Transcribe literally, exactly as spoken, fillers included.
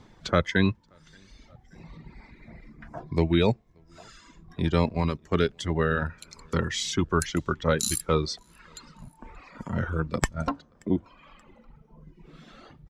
touching the wheel. You don't want to put it to where they're super, super tight, because I heard that that, ooh,